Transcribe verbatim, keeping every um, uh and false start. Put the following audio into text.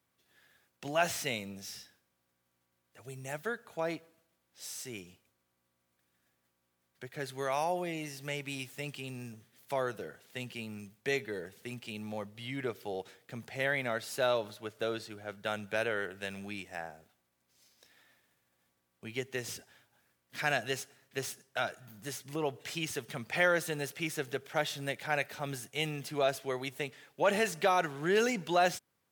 blessings that we never quite see because we're always maybe thinking farther, thinking bigger, thinking more beautiful, comparing ourselves with those who have done better than we have. We get this kind of this this uh, this little piece of comparison, this piece of depression that kind of comes into us where we think, what has God really blessed